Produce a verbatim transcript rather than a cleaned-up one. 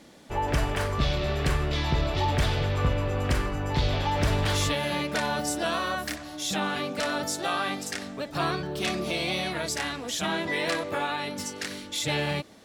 Share God's love, shine God's light. We're pumpkin heroes and we'll shine real bright. Share